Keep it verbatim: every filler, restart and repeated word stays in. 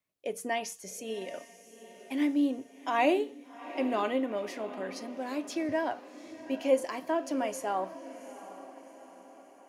It's nice to see you. And I mean, I am not an emotional person, but I teared up because I thought to myself,